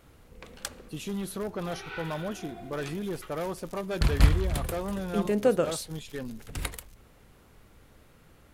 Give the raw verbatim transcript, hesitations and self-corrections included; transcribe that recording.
В течение срока наших полномочий Бразилия старалась оправдать доверие, оказанное нам государственными членами.